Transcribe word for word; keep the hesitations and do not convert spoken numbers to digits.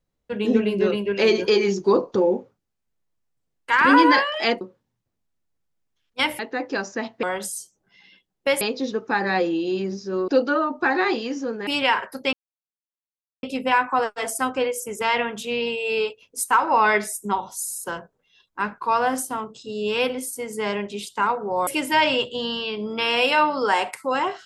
Lindo, lindo, Lindo. lindo, Ele, lindo. ele esgotou. Menina, Cara, é, minha é tá aqui, ó, Serpentes do Paraíso. Tudo paraíso, né? filha, tu tem que ver a coleção que eles fizeram de Star Wars. Nossa, a coleção que eles fizeram de Star Wars. Pesquisa aí em Neil Lacquer